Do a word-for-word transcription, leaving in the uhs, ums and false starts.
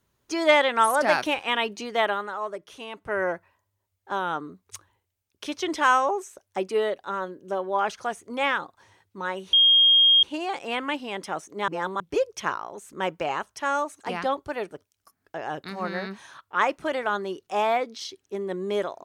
do that in all Stuff. of the camp, and I do that on the, all the camper um, kitchen towels. I do it on the washcloths. Now, my hand and my hand towels. Now, on my big towels, my bath towels, yeah. I don't put it in the uh, corner. Mm-hmm. I put it on the edge in the middle.